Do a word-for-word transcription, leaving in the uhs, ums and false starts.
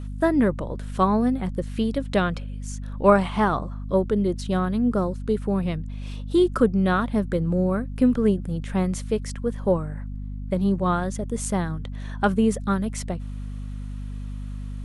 thunderbolt fallen at the feet of Dantes, or hell opened its yawning gulf before him, he could not have been more completely transfixed with horror than he was at the sound of these unexpected